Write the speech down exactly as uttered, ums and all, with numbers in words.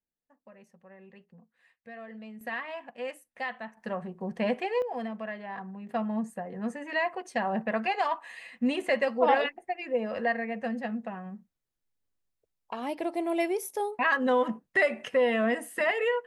Por eso, por el ritmo. Pero el mensaje es catastrófico. Ustedes tienen una por allá muy famosa. Yo no sé si la he escuchado, espero que no. Ni se te ocurre ver ¿Cuál? ese video, la reggaetón champán. Ay, creo que no lo he visto. Ah, no te creo, ¿en serio?